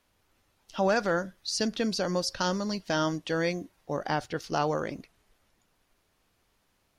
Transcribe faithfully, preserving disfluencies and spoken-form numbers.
However, symptoms are most commonly found during or after flowering.